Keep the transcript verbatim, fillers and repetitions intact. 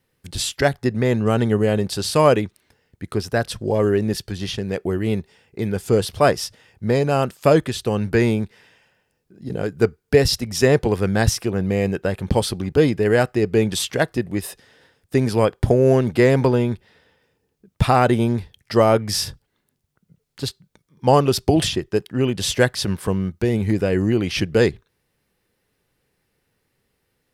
distracted men running around in society, because that's why we're in this position that we're in in the first place. Men aren't focused on being, you know, the best example of a masculine man that they can possibly be. They're out there being distracted with things like porn, gambling, partying, drugs, just mindless bullshit that really distracts them from being who they really should be.